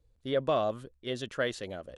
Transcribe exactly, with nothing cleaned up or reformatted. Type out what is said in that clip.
The above is a tracing of it.